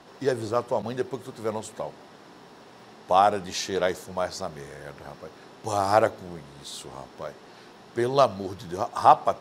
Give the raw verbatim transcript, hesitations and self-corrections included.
e avisar a tua mãe depois que tu estiver no hospital. Para de cheirar e fumar essa merda, rapaz. Para com isso, rapaz. Pelo amor de Deus. Rapaz,